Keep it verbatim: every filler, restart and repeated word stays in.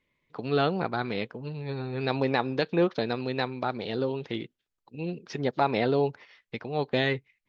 cũng lớn mà, ba mẹ cũng ờ, năm mươi năm đất nước rồi, năm mươi năm ba mẹ luôn thì cũng sinh nhật ba mẹ luôn thì cũng ok.